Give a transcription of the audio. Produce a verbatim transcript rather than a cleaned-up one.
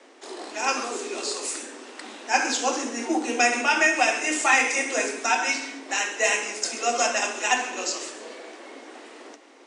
You have no philosophy. That is what in the book. In my department, we are still fighting to establish that there is philosophy, that we had philosophy.